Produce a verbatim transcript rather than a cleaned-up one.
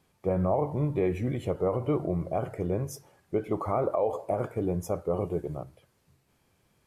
Der Norden der Jülicher Börde um Erkelenz wird lokal auch Erkelenzer Börde genannt.